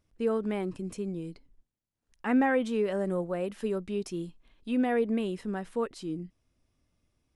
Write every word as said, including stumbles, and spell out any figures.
The old man continued, "I married you, Eleanor Wade, for your beauty. You married me for my fortune.